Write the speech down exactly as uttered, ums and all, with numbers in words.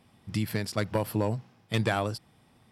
defense like Buffalo and Dallas.